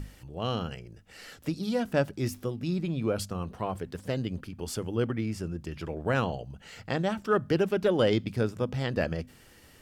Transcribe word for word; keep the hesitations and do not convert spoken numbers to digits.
line. The E F F is the leading U S nonprofit defending people's civil liberties in the digital realm, and after a bit of a delay because of the pandemic,